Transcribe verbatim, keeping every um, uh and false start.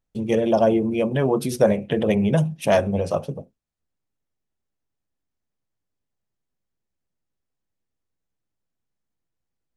Gear लगाई होंगी हमने, वो चीज कनेक्टेड रहेंगी ना शायद, मेरे हिसाब से तो।